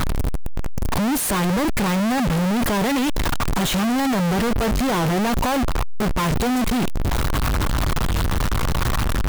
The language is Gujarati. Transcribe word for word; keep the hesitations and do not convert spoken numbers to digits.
અને સાયબર ક્રાઇમના ભયને કારણે અજાણ્યા નંબરો પરથી આવેલા કોલ ઉપાડતો નથી.